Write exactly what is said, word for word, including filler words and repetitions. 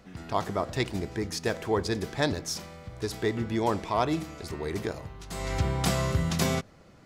Talk about taking a big step towards independence. This Baby Bjorn potty is the way to go.